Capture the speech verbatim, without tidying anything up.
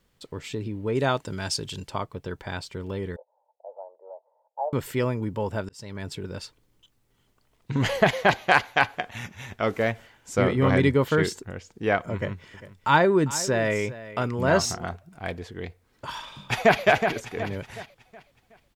or should he wait out the message and talk with their pastor later? As I'm doing, I have a feeling we both have the same answer to this. Okay, so you, you want ahead. me to go first? first. Yeah. Okay. Mm-hmm. okay. I would I say, would say unless no, uh, I disagree. I just I knew it.